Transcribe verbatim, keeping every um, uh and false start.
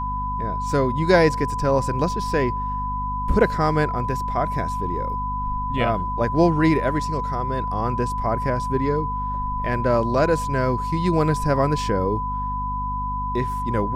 Yeah. So you guys get to tell us, and let's just say, put a comment on this podcast video. Yeah. Um, like we'll read every single comment on this podcast video, and uh, let us know who you want us to have on the show. If you know